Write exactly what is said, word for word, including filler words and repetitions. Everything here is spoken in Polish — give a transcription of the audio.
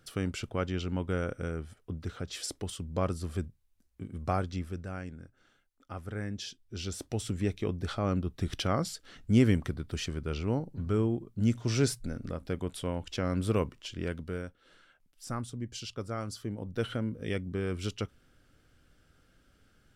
w swoim przykładzie, że mogę oddychać w sposób bardzo wy, bardziej wydajny, a wręcz, że sposób, w jaki oddychałem dotychczas, nie wiem, kiedy to się wydarzyło, był niekorzystny dla tego, co chciałem zrobić. Czyli jakby sam sobie przeszkadzałem swoim oddechem jakby w rzeczach,